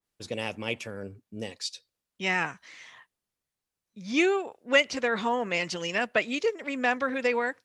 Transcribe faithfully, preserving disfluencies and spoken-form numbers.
was going to have my turn next. Yeah. You went to their home, Angelina, but you didn't remember who they were?